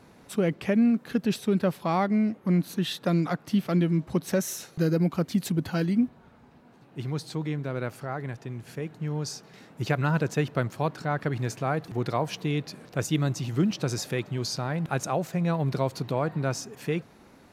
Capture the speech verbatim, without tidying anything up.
zu erkennen, kritisch zu hinterfragen und sich dann aktiv an dem Prozess der Demokratie zu beteiligen? Ich muss zugeben, da bei der Frage nach den Fake News, ich habe nachher tatsächlich beim Vortrag habe ich eine Slide, wo drauf steht, dass jemand sich wünscht, dass es Fake News seien, als Aufhänger, um darauf zu deuten, dass Fake